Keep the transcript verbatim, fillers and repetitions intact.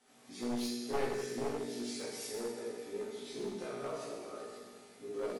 Fizemos trezentos e sessenta eventos internacionais no Brasil.